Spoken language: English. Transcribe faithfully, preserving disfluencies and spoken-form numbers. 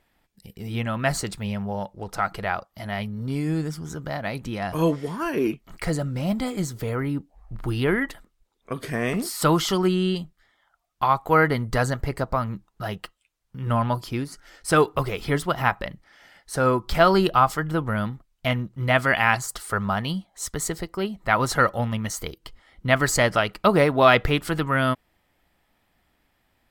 you know, message me and we'll we'll talk it out. And I knew this was a bad idea. Oh, why? Because Amanda is very weird. Okay. Socially awkward and doesn't pick up on, like, normal cues. So, okay, here's what happened. So Kelly offered the room and never asked for money specifically. That was her only mistake. Never said, like, okay, well, I paid for the room.